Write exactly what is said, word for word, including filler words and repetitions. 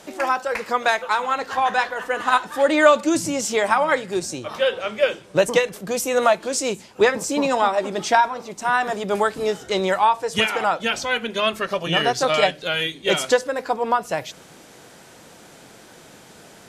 For Hot Dog to come back, I want to call back our friend forty-year-old Goosey is here. How are you, Goosey? I'm good, I'm good. Let's get Goosey in the mic. Goosey, we haven't seen you in a while. Have you been traveling through time? Have you been working in your office? What's yeah, been up? Yeah, sorry I've been gone for a couple no, years. No, that's okay. Uh, I, yeah. It's just been a couple months, actually.